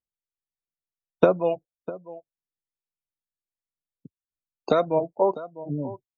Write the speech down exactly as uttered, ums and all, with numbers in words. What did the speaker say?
Tá bom, tá bom, tá bom. Qual, tá bom.